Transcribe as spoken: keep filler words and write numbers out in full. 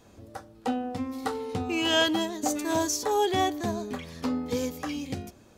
Y en esta soledad pedirte